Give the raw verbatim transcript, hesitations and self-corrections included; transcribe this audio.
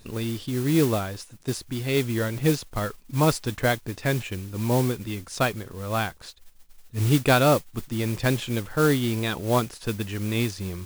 He realized that this behavior on his part must attract attention the moment the excitement relaxed, and he got up with the intention of hurrying at once to the gymnasium.